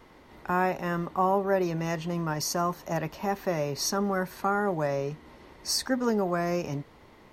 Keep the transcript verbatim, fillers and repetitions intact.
I am already imagining myself at a cafe somewhere far away, scribbling away in